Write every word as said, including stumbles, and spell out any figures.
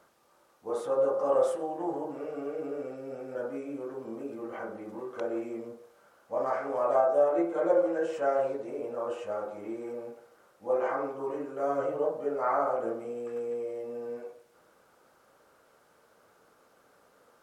وصدق رسوله النبي الأمي الحبيب الكريم ونحن على ذلك لمن الشاهدين والشاكرين والحمد لله رب العالمين